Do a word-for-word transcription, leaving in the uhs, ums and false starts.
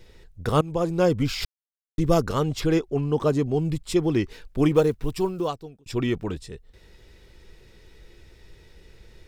গানবাজনায় বিশ্ব প্রতিভা গান ছেড়ে অন্য কাজে মন দিচ্ছে বলে পরিবারে প্রচণ্ড আতঙ্ক ছড়িয়ে পড়েছে।